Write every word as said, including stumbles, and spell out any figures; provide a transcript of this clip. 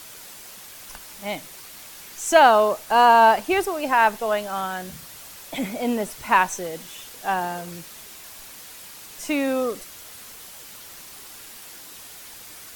Okay. So uh, here's what we have going on in this passage. Um, to